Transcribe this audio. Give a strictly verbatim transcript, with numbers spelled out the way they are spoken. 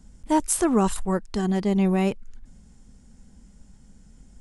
That's the rough work done at any rate.